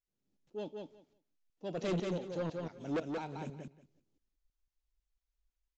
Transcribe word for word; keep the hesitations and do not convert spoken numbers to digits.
พวกพวกประเทศยุโรปช่วงหลังมันเลือกตั้ง